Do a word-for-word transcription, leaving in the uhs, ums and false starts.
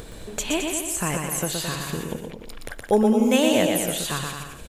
Testzeit zu schaffen, um Nähe zu schaffen.